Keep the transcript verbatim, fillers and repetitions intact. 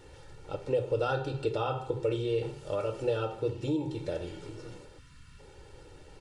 अपने खुदा की किताब को पढ़िए और अपने आप को दीन की तालीम दीजिए।